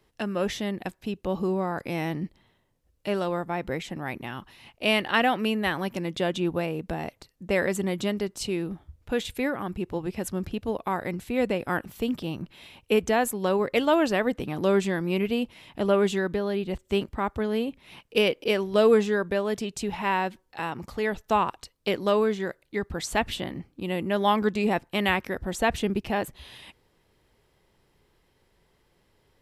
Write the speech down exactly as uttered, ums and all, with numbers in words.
emotion of people who are in a lower vibration right now. And I don't mean that like in a judgy way, but there is an agenda to push fear on people, because when people are in fear, they aren't thinking. It does lower, it lowers everything. It lowers your immunity. It lowers your ability to think properly. It it lowers your ability to have um, clear thought. It lowers your, your perception. You know, no longer do you have inaccurate perception, because